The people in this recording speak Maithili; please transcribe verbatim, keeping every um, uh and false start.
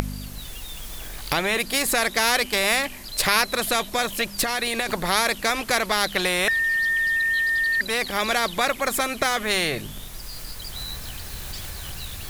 अमेरिकी सरकार के छात्र सब पर शिक्षा ऋणक भार कम करबाक लेल देख हमरा बड़ प्रसन्नता भेल।